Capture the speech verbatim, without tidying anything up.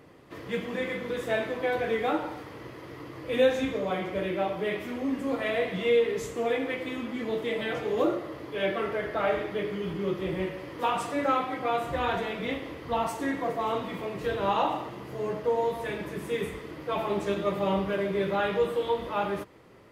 ये पूरे के पूरे सेल को क्या करेगा, एनर्जी प्रोवाइड करेगा। वैक्यूल जो है ये स्टोरिंग वैक्यूल भी होते हैं और कॉन्ट्रैक्टाइल वैक्यूल भी होते हैं। प्लास्टिड आपके पास क्या आ जाएंगे, plastid perform the function of photosynthesis का फंक्शन परफॉर्म करेंगे। Ribosome are